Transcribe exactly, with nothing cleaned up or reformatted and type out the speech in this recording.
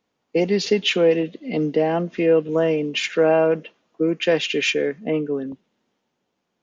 It is situated in Downfield Lane, Stroud, Gloucestershire, England.